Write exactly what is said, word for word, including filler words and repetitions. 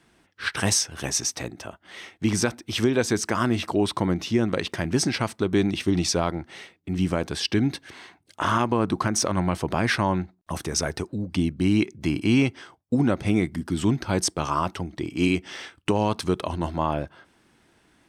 stressresistenter. Wie gesagt, ich will das jetzt gar nicht groß kommentieren, weil ich kein Wissenschaftler bin. Ich will nicht sagen, inwieweit das stimmt. Aber du kannst auch nochmal vorbeischauen auf der Seite u g b punkt d e, unabhängige Gesundheitsberatung punkt d e. Dort wird auch nochmal